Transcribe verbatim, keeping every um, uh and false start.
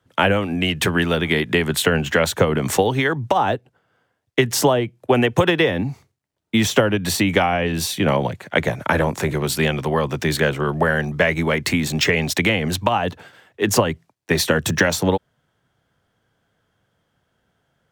I don't need to relitigate David Stern's dress code in full here, but it's like when they put it in, you started to see guys, you know, like, again, I don't think it was the end of the world that these guys were wearing baggy white tees and chains to games, but it's like they start to dress a little